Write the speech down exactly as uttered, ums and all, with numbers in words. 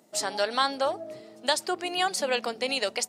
Usando el mando, das tu opinión sobre el contenido que